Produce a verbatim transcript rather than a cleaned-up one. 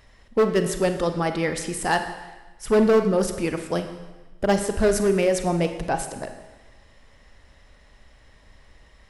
"We've been swindled, my dears," he said. "Swindled most beautifully. But I suppose we may as well make the best of it."